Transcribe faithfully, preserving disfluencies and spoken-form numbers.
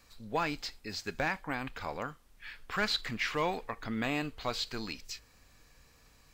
White is the background color. Press Control or Command plus Delete.